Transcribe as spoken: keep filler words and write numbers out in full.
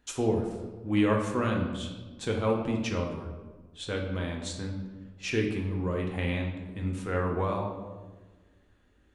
Fourth, we are friends to help each other, said Manston, shaking the right hand in farewell.